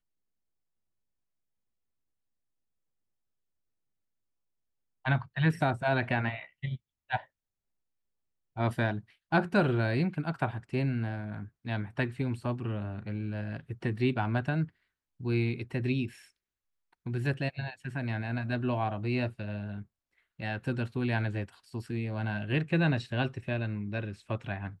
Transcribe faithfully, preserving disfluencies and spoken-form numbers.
انا كنت لسه هسألك يعني إيه المفتاح؟ اه فعلا. اكتر يمكن اكتر حاجتين آه، يعني محتاج فيهم صبر، آه، ال- التدريب عامة والتدريس، وبالذات لان انا اساسا يعني انا ده بلغة عربية، ف يعني تقدر تقول يعني زي تخصصي، وانا غير كده انا اشتغلت فعلا مدرس فترة يعني.